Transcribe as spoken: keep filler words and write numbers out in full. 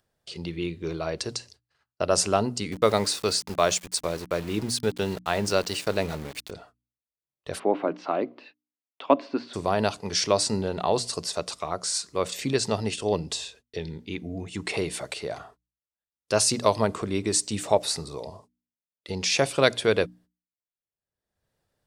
in die Wege geleitet, da das Land die Übergangsfristen beispielsweise bei Lebensmitteln einseitig verlängern möchte. Der Vorfall zeigt, trotz des zu Weihnachten geschlossenen Austrittsvertrags läuft vieles noch nicht rund im E U-U K-Verkehr. Das sieht auch mein Kollege Steve Hobson so. Den Chefredakteur der